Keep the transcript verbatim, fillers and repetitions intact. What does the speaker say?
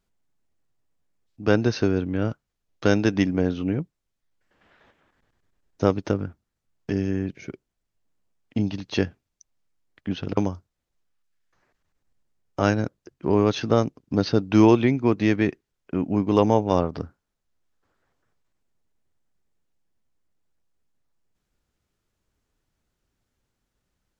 Ben de severim ya. Ben de dil mezunuyum. Tabii tabii. Ee, şu İngilizce güzel ama aynen o açıdan mesela Duolingo diye bir e, uygulama vardı.